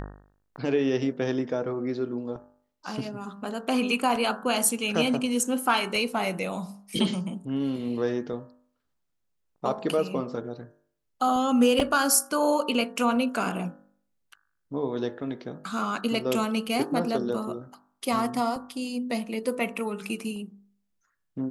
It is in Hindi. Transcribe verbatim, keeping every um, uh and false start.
अरे यही पहली कार होगी जो लूंगा। अरे वाह, मतलब पहली कार ही आपको ऐसी लेनी है कि जिसमें फायदे ही फायदे हो। हम्म, वही तो। आपके ओके। पास कौन सा कार है? अ, मेरे पास तो इलेक्ट्रॉनिक कार है। वो इलेक्ट्रॉनिक क्या? हाँ मतलब इलेक्ट्रॉनिक है, कितना चल मतलब जाती है? अ, क्या हम्म। था कि पहले तो पेट्रोल की थी। हम्म।